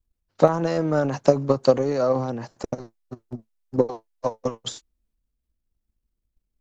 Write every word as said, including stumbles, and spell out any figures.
فاحنا يا اما هنحتاج بطارية او هنحتاج باور